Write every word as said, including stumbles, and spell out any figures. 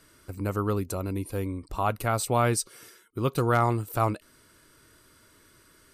have never really done anything podcast-wise. We looked around, found